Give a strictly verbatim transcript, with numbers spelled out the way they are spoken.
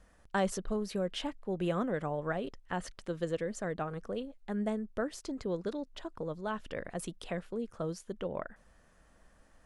"I suppose your check will be honored all right?" asked the visitor sardonically, and then burst into a little chuckle of laughter as he carefully closed the door.